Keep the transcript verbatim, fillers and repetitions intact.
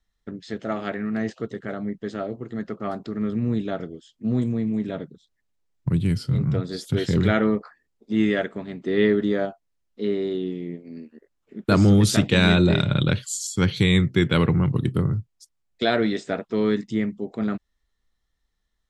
Empecé a trabajar en una discoteca, era muy pesado porque me tocaban turnos muy largos, muy, muy, muy largos. Oye, eso Entonces, está pues heavy. claro, lidiar con gente ebria, eh, La pues estar música, la, pendiente, la, la gente te abruma un poquito. claro, y estar todo el tiempo con la